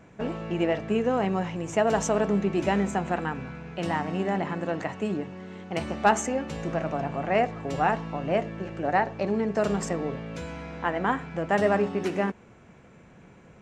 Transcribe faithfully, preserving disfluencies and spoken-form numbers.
y divertido hemos iniciado las obras de un pipicán en San Fernando, en la avenida Alejandro del Castillo. En este espacio, tu perro podrá correr, jugar, oler y explorar en un entorno seguro. Además, dotar de varios pipicán